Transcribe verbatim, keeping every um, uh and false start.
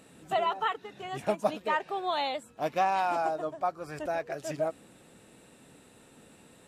Pero aparte tienes que aparte, explicar cómo es. Acá don Paco se está calcinando.